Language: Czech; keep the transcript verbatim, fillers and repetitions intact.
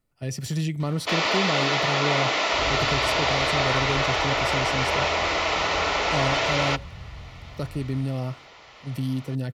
A jestli přihlíží k manuskriptu, mají opravdu kritickou práci na Bergen, češtinu, to si myslím jistě. Ale taky by měla vyjít v nějaké